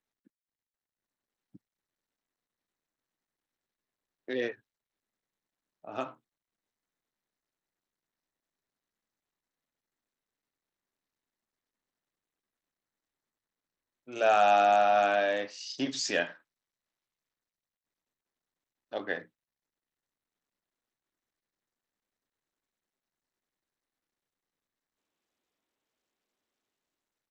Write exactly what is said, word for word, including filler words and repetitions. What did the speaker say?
Eh, ajá. La egipcia. Ok.